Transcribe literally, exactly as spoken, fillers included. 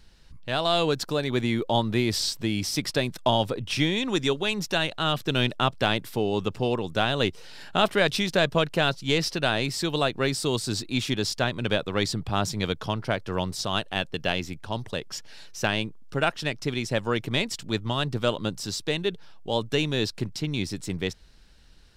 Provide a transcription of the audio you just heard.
Hello, it's Glennie with you on this, the sixteenth of June, with your Wednesday afternoon update for the Portal Daily. After our Tuesday podcast yesterday, Silver Lake Resources issued a statement about the recent passing of a contractor on site at the Daisy Complex, saying production activities have recommenced with mine development suspended while D M E R S continues its investigation.